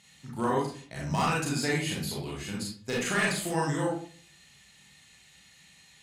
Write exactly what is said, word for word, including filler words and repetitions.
growth, and monetization solutions that transform your